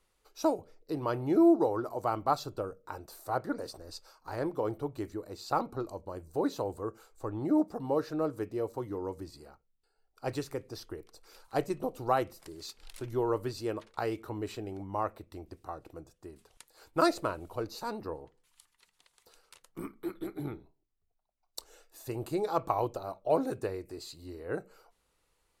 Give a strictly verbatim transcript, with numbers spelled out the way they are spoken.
So, in my new role of ambassador and fabulousness, I am going to give you a sample of my voiceover for new promotional video for Eurovisia. I just get the script. I did not write this, the Eurovision Eye Commissioning Marketing Department did. Nice man called Sandro. Thinking about a holiday this year,